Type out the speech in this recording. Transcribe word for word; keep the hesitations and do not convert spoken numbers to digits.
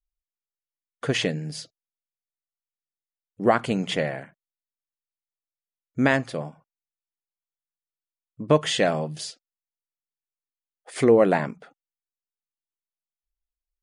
cushions, rocking chair, mantle, bookshelves, floor lamp.